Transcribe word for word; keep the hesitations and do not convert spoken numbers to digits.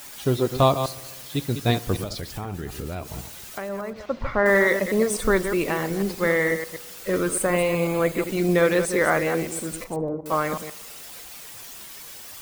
Scherzer talks. She can thank Professor Condrey for that one. I liked the part, I think it was towards the end, where it was saying, like, if you notice your audience is kind of falling